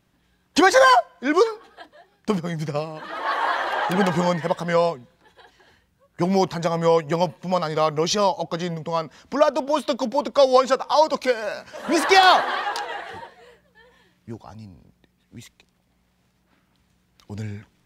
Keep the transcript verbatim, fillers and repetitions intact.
김하찬아 일 분 논평입니다. 일 분 논평은 해박하며 용모 단장하며 영어뿐만 아니라 러시아어까지 능통한 블라드보스토크 보드카 원샷 아우토케 위스키야! 욕 아닌 위스키. 오늘